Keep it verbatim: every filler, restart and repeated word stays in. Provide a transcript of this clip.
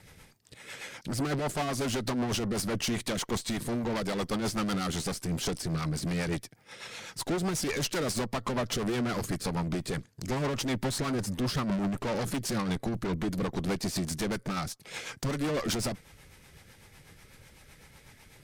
Sme vo fáze, že to môže bez väčších ťažkostí fungovať, ale to neznamená, že sa s tým všetci máme zmieriť. Skúsme si ešte raz zopakovať, čo vieme o Ficovom byte. Dlhoročný poslanec Dušan Muňko oficiálne kúpil byt v roku dvetisícdevätnásť. Tvrdil, že sa